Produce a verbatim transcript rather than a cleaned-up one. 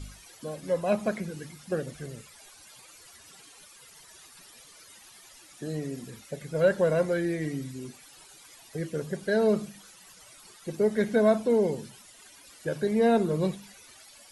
No, nomás para que se le quite la grabación. Sí, para que se vaya cuadrando ahí. Oye, pero qué pedo. Qué pedo que este vato ya tenía los dos